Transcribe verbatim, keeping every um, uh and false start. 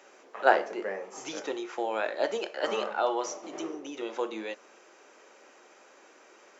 like the D twenty four right. I think I think I was eating D twenty four durian.